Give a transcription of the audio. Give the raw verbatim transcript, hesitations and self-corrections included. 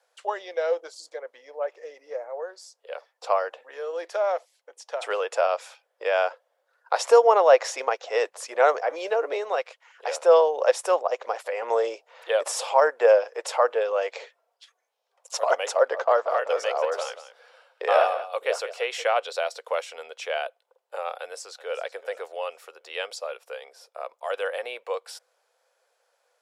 It's where you know this is going to be like eighty hours. Yeah, it's hard. Really tough. It's tough. It's really tough. Yeah. I still want to, like, see my kids, you know what I mean? I mean, you know what I mean? Like, yeah. I still, I still like my family. Yeah. It's hard to, it's hard to, like, it's hard, it's hard to carve out those hours. Yeah. Uh, okay, yeah. So Kay Shaw just asked a question in the chat, uh, and this is good. I can think of one for the D M side of things. Um, are there any books